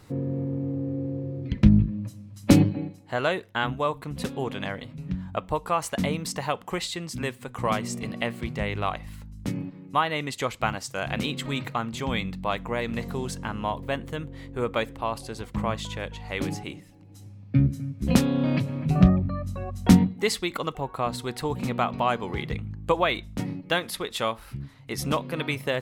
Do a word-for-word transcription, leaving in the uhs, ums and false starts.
Hello and welcome to Ordinary, a podcast that aims to help Christians live for Christ in everyday life. My name is Josh Bannister, and each week I'm joined by Graham Nichols and Mark Bentham, who are both pastors of Christ Church, Haywards Heath. This week on the podcast we're talking about Bible reading. But wait, don't switch off. It's not going to be thirty